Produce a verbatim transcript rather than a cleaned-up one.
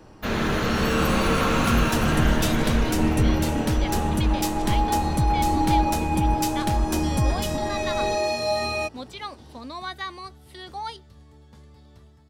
もちろんその技もすごい。